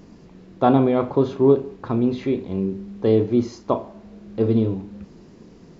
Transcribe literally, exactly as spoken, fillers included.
Tanah Merah Coast Road Cumming Street and Tavistock Avenue